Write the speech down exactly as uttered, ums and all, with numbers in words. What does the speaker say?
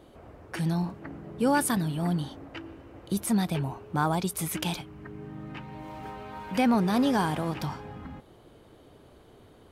苦悩、弱さのようにいつまでも回り続ける。でも何があろうと